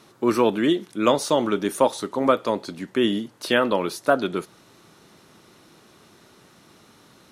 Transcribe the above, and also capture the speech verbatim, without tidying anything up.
Aujourd'hui, l'ensemble des forces combattantes du pays tient dans le stade de